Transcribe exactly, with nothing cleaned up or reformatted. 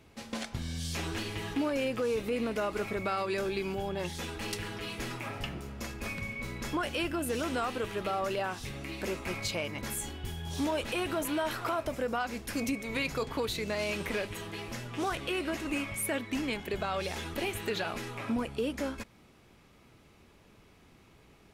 Moj ego je vedno dobro prebavljal limone. Moj ego zelo dobro prebavlja prepečenec. Moj ego z lahkoto prebavi tudi dve kokoši naenkrat. Moj ego tudi sardine prebavlja, brez težav. Moj ego